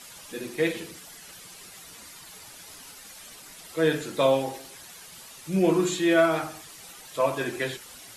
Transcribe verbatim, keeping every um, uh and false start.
dedication， 我也知道末路西啊找 dedication。